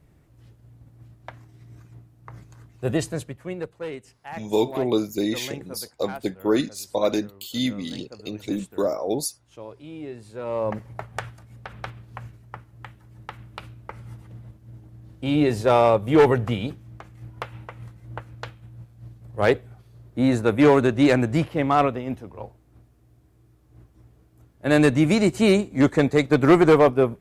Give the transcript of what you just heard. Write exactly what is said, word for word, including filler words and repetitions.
The distance between the plates acts Vocalizations like the of, of the great spotted kiwi include growls. So E is um, E is uh, V over D, right? E is the V over the D, and the D came out of the integral. And then the d v dt, you can take the derivative of the